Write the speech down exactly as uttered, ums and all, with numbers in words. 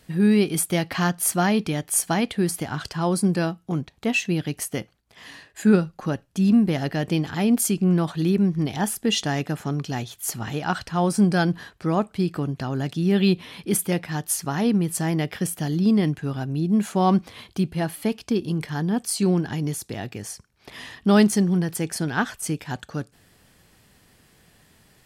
Höhe ist der K zwei der zweithöchste achttausender und der schwierigste. Für Kurt Diemberger, den einzigen noch lebenden Erstbesteiger von gleich zwei achttausendern, Broad Peak und Dhaulagiri, ist der K zwei mit seiner kristallinen Pyramidenform die perfekte Inkarnation eines Berges. neunzehnhundertsechsundachtzig hat Kurt